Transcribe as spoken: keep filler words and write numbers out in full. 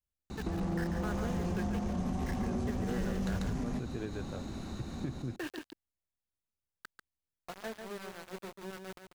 C'était les étapes.